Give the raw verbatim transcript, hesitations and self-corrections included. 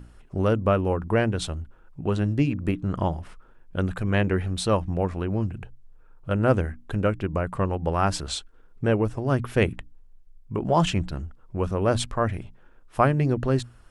led by Lord Grandison, was indeed beaten off, and the commander himself mortally wounded. Another, conducted by Colonel Bellasis, met with a like fate. But Washington, with a less party, finding a place